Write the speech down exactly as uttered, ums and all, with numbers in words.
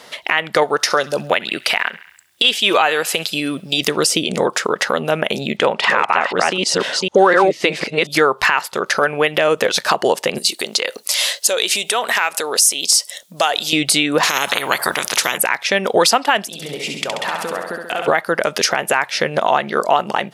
and go return them when you can. If you either think you need the receipt in order to return them and you don't have that receipt, or if you think if you're past the return window, there's a couple of things you can do. So if you don't have the receipt, but you do have a record of the transaction, or sometimes even if you don't have the record, a record of the transaction on your online